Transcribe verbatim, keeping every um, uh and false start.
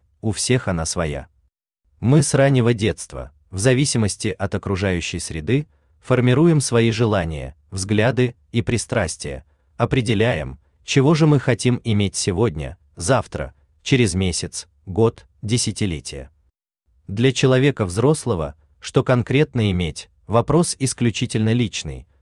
У всех она своя. Мы с раннего детства, в зависимости от окружающей среды, формируем свои желания, взгляды и пристрастия, определяем, чего же мы хотим иметь сегодня, завтра, через месяц, год, десятилетие. Для человека взрослого, что конкретно иметь, вопрос исключительно личный,